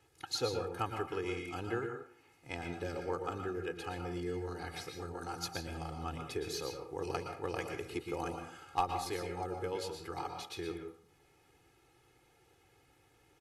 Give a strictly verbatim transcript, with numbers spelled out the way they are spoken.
So we're comfortably under, and uh, we're under at a time of the year where actually where we're not spending a lot of money too. So we're like we're likely to keep going. Obviously, our water bills have dropped too.